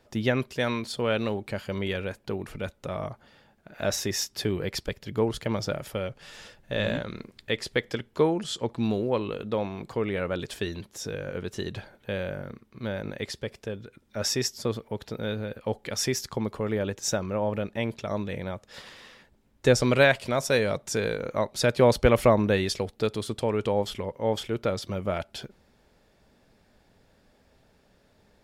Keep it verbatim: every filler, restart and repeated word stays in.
Egentligen så är nog kanske mer rätt ord för detta assist to expected goals kan man säga. För eh, mm. expected goals och mål, de korrelerar väldigt fint eh, över tid. Eh, men expected assist och, och assist kommer korrelera lite sämre av den enkla anledningen att det som räknas är ju att ja, säg att jag spelar fram dig i slottet och så tar du ett avslut, avslut där som är värt